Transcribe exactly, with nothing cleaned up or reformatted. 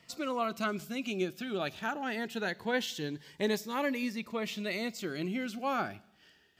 I spent a lot of time thinking it through, like, how do I answer that question? And it's not an easy question to answer, and here's why.